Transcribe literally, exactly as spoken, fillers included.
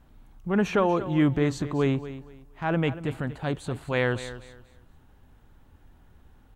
We're going to show you basically how to make different types of flares.